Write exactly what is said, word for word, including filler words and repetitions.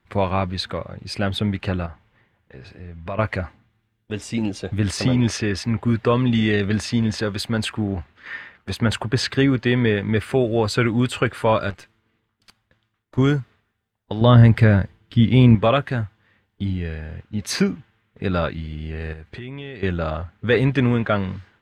på arabisk, og islam, som vi kalder øh, baraka. Velsignelse. Velsignelse, sådan en guddommelig øh, velsignelse, og hvis man skulle, hvis man skulle beskrive det med, med få ord, så er det udtryk for, at Gud, Allah, han kan give en baraka i, øh, i tid, eller i øh, penge, eller hvad end det nu engang